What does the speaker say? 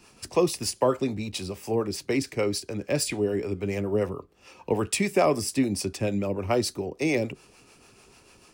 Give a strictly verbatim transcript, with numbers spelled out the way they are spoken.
It's close to the sparkling beaches of Florida's Space Coast and the estuary of the Banana River. Over two thousand students attend Melbourne High School, and